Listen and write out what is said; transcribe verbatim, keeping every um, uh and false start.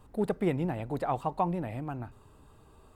กูจะเปลี่ยนที่ไหนอะกูจะเอาเข้ากล้องที่ไหนให้มันอะ